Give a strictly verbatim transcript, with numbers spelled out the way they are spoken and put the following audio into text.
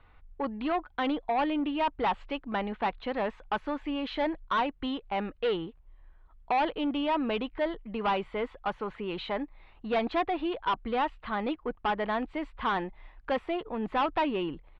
उद्योग आणि all India plastic manufacturers association I P M A, all India medical devices association यांच्यातही आपल्या स्थानिक उत्पादनांचे स्थान कसे उंचावता येईल